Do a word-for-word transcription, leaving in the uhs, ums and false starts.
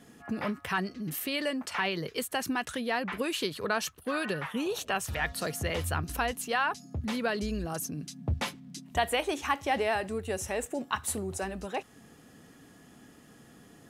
Ecken und Kanten, fehlen Teile. Ist das Material brüchig oder spröde? Riecht das Werkzeug seltsam? Falls ja, lieber liegen lassen. Tatsächlich hat ja der Do-it-yourself-Boom absolut seine Berechtigung.